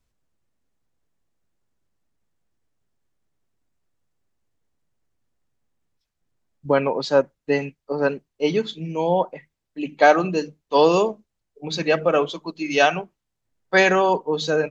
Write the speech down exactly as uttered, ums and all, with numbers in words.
Bueno, o sea, de- o sea, ellos no explicaron del todo cómo sería para uso cotidiano, pero, o sea,